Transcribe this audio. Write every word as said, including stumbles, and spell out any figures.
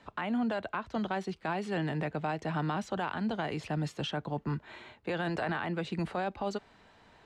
hundertachtunddreißig Geiseln in der Gewalt der Hamas oder anderer islamistischer Gruppen. Während einer einwöchigen Feuerpause